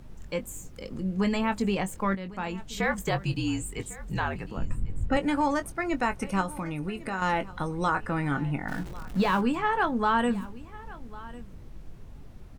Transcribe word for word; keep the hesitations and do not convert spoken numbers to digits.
it's when they have to be escorted by sheriff's deputies, it's not a good look. But Nicole, let's bring it back to California. We've got a lot going on here. Yeah, we had a lot of